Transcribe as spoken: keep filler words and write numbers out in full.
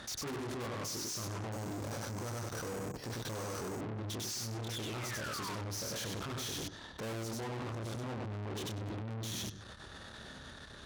Spring grass at some more ethnographical, historical, religious and military aspects of homosexual passion, there is one other phenomenon which can be mentioned.